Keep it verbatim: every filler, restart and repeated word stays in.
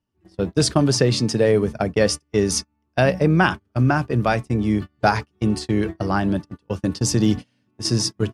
So this conversation today with our guest is a, a map, a map inviting you back into alignment, into authenticity. This is re-